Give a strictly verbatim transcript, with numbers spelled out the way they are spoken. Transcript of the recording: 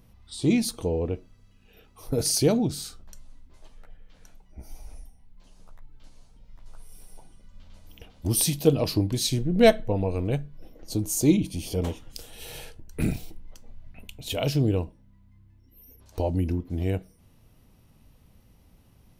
Sieh's gerade. Servus. Muss ich dann auch schon ein bisschen bemerkbar machen, ne? Sonst sehe ich dich da nicht. Ist ja auch schon wieder ein paar Minuten her.